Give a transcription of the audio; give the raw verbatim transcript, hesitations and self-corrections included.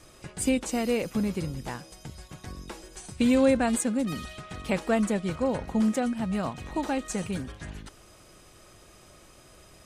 세 차례 보내드립니다. 비오에이 방송은 객관적이고 공정하며 포괄적인